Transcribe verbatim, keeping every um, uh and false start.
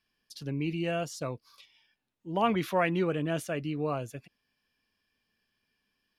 to the media. So long before I knew what an S I D was, I think